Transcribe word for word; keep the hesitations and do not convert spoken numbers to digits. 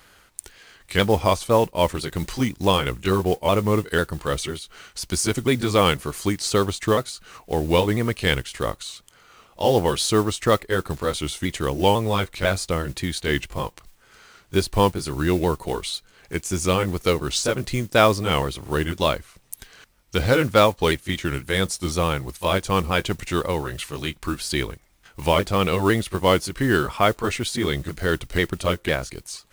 Campbell Hausfeld offers a complete line of durable automotive air compressors specifically designed for fleet service trucks or welding and mechanics trucks. All of our service truck air compressors feature a long-life cast iron two-stage pump. This pump is a real workhorse. It's designed with over seventeen thousand hours of rated life. The head and valve plate feature an advanced design with Viton high-temperature O-rings for leak-proof sealing. Viton O-rings provide superior high-pressure sealing compared to paper-type gaskets.